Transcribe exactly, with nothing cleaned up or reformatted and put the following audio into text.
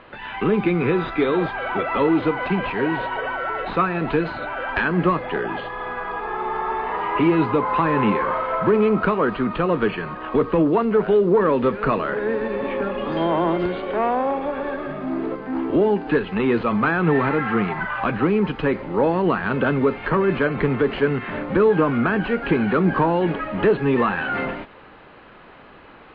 linking his skills with those of teachers, scientists, and doctors. He is the pioneer, bringing color to television with the wonderful world of color. Walt Disney is a man who had a dream, a dream to take raw land and with courage and conviction build a magic kingdom called Disneyland.